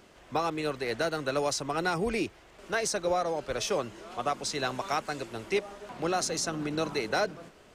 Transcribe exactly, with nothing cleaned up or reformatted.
Mga minor de edad ang dalawa sa mga nahuli. Naisagawa raw ang operasyon matapos silang makatanggap ng tip mula sa isang minor de edad